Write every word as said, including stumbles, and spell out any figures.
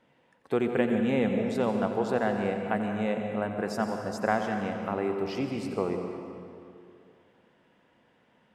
ktorý pre ňu nie je múzeum na pozeranie, ani nie len pre samotné stráženie, ale je to živý zdroj